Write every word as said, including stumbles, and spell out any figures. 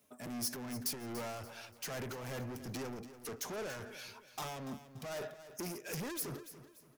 and he's going to uh, try to go ahead with the deal with, for Twitter. Um, but he, here's the